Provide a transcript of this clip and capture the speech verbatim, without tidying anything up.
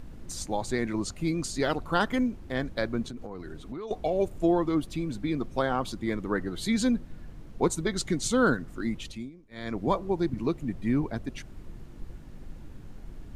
It's Los Angeles Kings, Seattle Kraken, and Edmonton Oilers. Will all four of those teams be in the playoffs at the end of the regular season? What's the biggest concern for each team, and what will they be looking to do at the